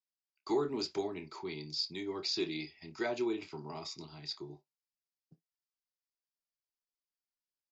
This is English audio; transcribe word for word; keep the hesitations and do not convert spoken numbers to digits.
Gordon was born in Queens, New York City and graduated from Roslyn High School.